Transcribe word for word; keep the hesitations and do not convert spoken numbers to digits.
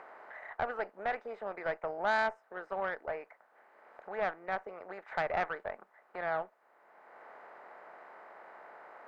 I was like, medication would be like the last resort. Like, we have nothing, we've tried everything, you know?